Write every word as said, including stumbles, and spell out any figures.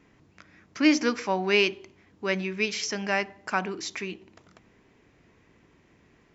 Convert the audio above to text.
please look for Wade when you reach Sungei Kadut Street